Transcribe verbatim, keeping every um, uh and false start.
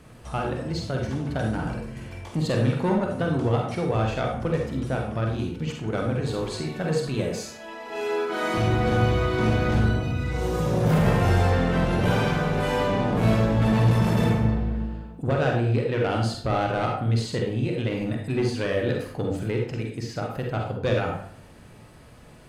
għal l-istaġun tan-nar. Nsemmilkom dan huwa ġew għaxa bulettin ta' aħbarijiet miġbura mir-riżorsi tal-S B S. Wara li l-Iran spara missili lejn l-Iżrael f'konflitt li issa fetaħ bera